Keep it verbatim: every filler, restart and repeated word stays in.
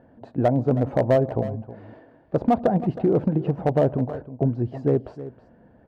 langsame Verwaltung. Was macht eigentlich die öffentliche Verwaltung um sich selbst?